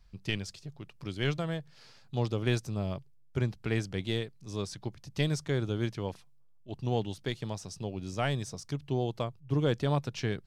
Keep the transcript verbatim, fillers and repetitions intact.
тениските, които произвеждаме. Може да влезете на printplace точка би джи, за да си купите тениска или да видите в От нула до успех има с много дизайн и с криптовалута. Друга е темата, че